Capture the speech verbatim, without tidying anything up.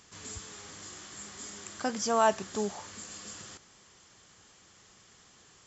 как дела петух